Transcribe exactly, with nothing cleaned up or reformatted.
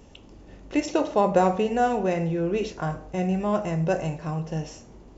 Please Look For Melvina when YOU REACH Animal and Bird Encounters